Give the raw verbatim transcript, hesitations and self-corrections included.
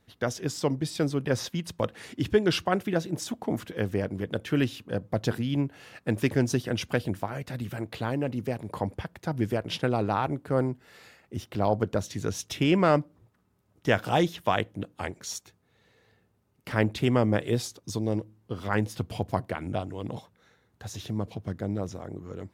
Das ist so ein bisschen so der Sweet Spot. Ich bin gespannt, wie das in Zukunft äh, werden wird. Natürlich, äh, Batterien entwickeln sich entsprechend weiter. Die werden kleiner, die werden kompakter. Wir werden schneller laden können. Ich glaube, dass dieses Thema der Reichweitenangst kein Thema mehr ist, sondern reinste Propaganda nur noch. Dass ich immer Propaganda sagen würde.